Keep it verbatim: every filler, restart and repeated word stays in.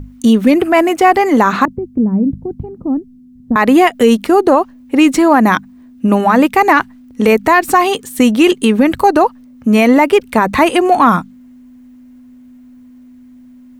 Event manager ᱨᱮᱱ ᱞᱟᱦᱟᱛᱮ ᱠᱞᱟᱭᱮᱱᱴ ᱠᱚ ᱴᱷᱮᱱ ᱠᱷᱚᱱ ᱥᱟᱹᱨᱤᱭᱟᱜ ᱟᱹᱭᱠᱟᱹᱣ ᱫᱚ ᱨᱤᱡᱷᱟᱹᱣᱟᱱᱟᱜ ᱾ ᱱᱚᱶᱟ ᱞᱮᱠᱟᱱᱟᱜ ᱞᱮᱛᱟᱲ ᱥᱟᱹᱦᱤᱡ ᱥᱤᱜᱤᱞ ᱤᱵᱷᱮᱱᱴ ᱠᱚᱫᱚ ᱧᱮᱞ ᱞᱟᱹᱜᱤᱫ ᱠᱟᱛᱷᱟᱭ ᱮᱢᱚᱜᱼᱟ ᱾